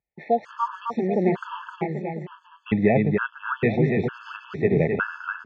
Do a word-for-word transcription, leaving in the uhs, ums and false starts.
force commerciale. Il y a des de la